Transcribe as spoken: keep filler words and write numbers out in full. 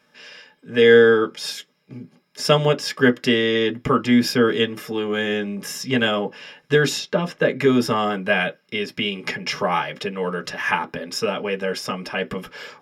they're somewhat scripted, producer influence, you know, there's stuff that goes on that is being contrived in order to happen. So that way there's some type of